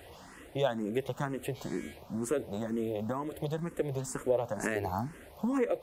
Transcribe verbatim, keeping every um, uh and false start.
يعني قلت له كانت كنت يعني دوامة مدير مكتب مدير استخبارات. اي نعم. هواي